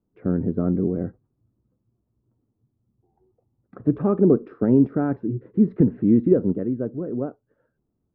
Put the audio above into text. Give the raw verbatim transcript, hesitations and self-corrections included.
turn his underwear. They're talking about train tracks. He, he's confused. He doesn't get it. He's like, wait, what?